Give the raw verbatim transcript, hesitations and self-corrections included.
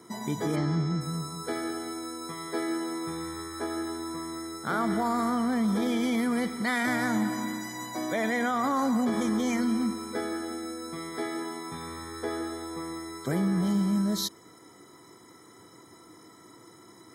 begin. I wanna hear it now, let it all begin. Bring me the